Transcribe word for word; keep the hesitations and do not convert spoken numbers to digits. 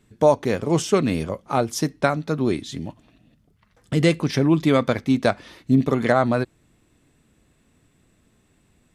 poker rossonero al settantaduesimo. Ed eccoci all'ultima partita in programma